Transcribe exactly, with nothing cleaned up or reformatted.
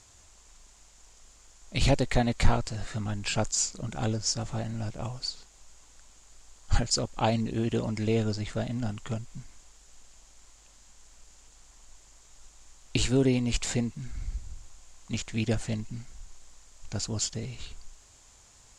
Ich hatte keine Karte für meinen Schatz und alles sah verändert aus. Als ob Einöde und Leere sich verändern könnten. Ich würde ihn nicht finden, nicht wiederfinden, das wusste ich.